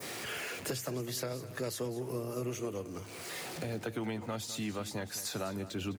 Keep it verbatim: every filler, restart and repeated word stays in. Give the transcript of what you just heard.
Te stanowiska są różnorodne. Takie umiejętności właśnie jak strzelanie czy rzut